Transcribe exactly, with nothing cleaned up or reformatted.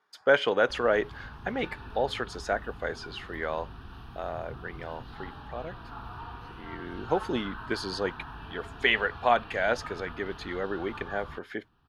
Special, that's right. I make all sorts of sacrifices for y'all. Uh, I bring y'all free product. You, hopefully, this is like your favorite podcast because I give it to you every week and have for fifty.